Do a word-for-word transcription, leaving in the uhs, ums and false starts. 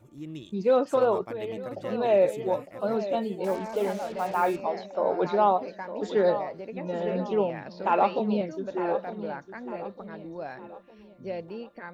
你这个说的我特别认同，因为我朋友圈里也有一些人喜欢打羽毛球，我知道就是你们这种打到后面就是